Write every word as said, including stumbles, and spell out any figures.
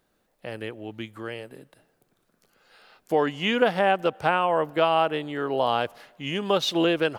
and it will be granted. For you to have the power of God in your life, you must live in